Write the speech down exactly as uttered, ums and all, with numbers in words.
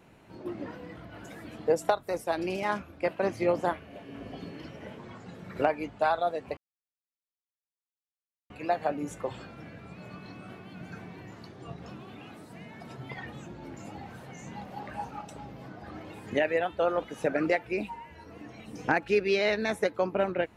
Esta artesanía, qué preciosa. La guitarra de Tequila, Jalisco. ¿Ya vieron todo lo que se vende aquí? Aquí viene, se compra un recado.